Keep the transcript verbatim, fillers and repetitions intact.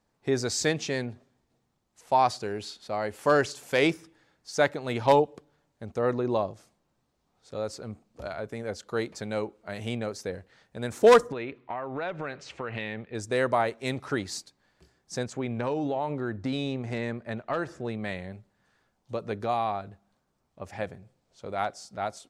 His ascension fosters, sorry, first faith, secondly hope, and thirdly love. So that's, I think that's great to note. Uh, he notes there. And then fourthly, our reverence for him is thereby increased, since we no longer deem him an earthly man, but the God of heaven. So that's that's